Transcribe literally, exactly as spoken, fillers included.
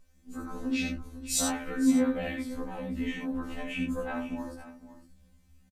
For collision, cyclists airbags provide visual protection for that more.